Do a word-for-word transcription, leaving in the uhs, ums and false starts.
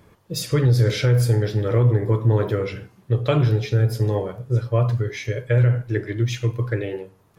Сегодня завершается Международный год молодежи, но также начинается новая, захватывающая эра для грядущего поколения.